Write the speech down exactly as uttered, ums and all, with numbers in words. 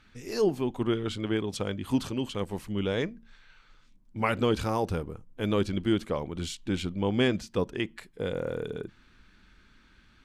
heel veel coureurs in de wereld zijn die goed genoeg zijn voor Formule één, maar het nooit gehaald hebben en nooit in de buurt komen. Dus, dus het moment dat ik uh,